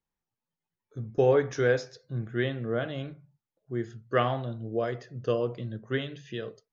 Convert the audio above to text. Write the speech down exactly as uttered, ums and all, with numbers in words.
A boy dressed in green running with brown and white dog in a green field.